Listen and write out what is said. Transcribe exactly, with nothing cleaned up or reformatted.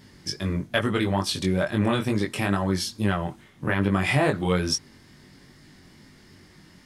And everybody wants to do that. And one of the things that Ken always, you know, rammed in my head was